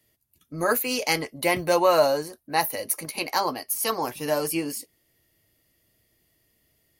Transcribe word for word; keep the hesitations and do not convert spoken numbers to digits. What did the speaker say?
Murphy and Denboeur's methods contain elements similar to those used